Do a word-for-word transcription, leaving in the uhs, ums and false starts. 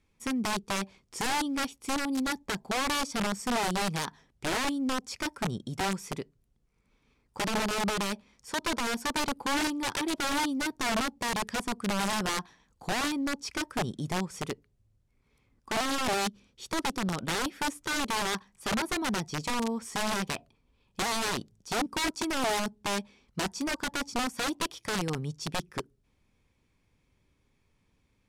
住んでいて通院が必要になった高齢者の住む家が病院の近くに移動する。子供が生まれ、外で遊べる公園があればいいなと思っている家族の親は公園の近くに移動する。このように人々のライフスタイルは様々な事情を吸い上げ、エーアイ、人工知能によって街の形の最適解を導く。